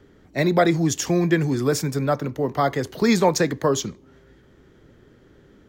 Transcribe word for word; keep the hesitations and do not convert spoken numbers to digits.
Anybody who is tuned in, who is listening to Nothing Important Podcast, please don't take it personal.